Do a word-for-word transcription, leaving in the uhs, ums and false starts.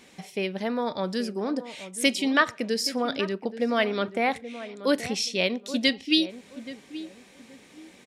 fait vraiment en deux secondes. C'est une marque de soins et de compléments alimentaires autrichienne qui depuis